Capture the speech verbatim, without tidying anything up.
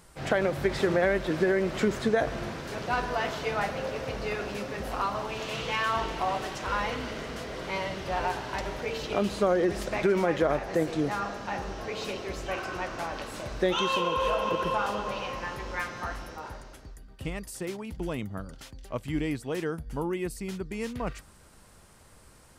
Trying to fix your marriage, is there any truth to that? God bless you. I think you can do, you've been following me now all the time, and uh, I'd appreciate I'm sorry, it's doing my, my job. Privacy. Thank you. No, I appreciate your respecting my privacy. Thank you so much. Don't okay. follow me in an underground parking lot. Can't say we blame her. A few days later, Maria seemed to be in much